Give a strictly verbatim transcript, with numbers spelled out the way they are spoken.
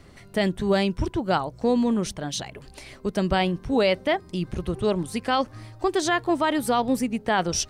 tanto em Portugal como no estrangeiro. O também poeta e produtor musical conta já com vários álbuns editados,